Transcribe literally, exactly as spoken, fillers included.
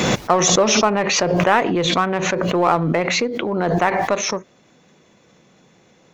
Els dos van acceptar i es van efectuar amb èxit un atac per sorpresa.